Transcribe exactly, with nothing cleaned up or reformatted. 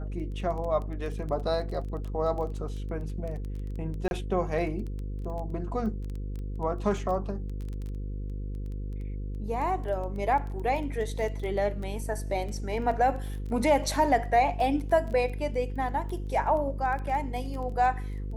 की इच्छा हो, आपको जैसे बताया कि आपको थोड़ा बहुत सस्पेंस में इंटरेस्ट तो है ही, तो बिल्कुल वर्थ अ शॉट है। यार मेरा पूरा इंटरेस्ट है थ्रिलर में, सस्पेंस में, मतलब मुझे अच्छा लगता है एंड तक बैठ के देखना ना कि क्या होगा क्या नहीं होगा।